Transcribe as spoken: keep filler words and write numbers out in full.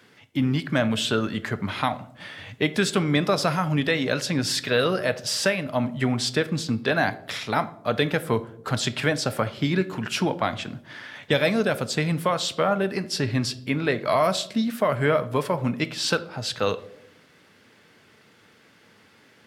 Enigma-museet i København. Ikke desto mindre, så har hun i dag i Altinget skrevet, at sagen om Jon Stephensen, den er klam, og den kan få konsekvenser for hele kulturbranchen. Jeg ringede derfor til hende for at spørge lidt ind til hendes indlæg, og også lige for at høre, hvorfor hun ikke selv har skrevet.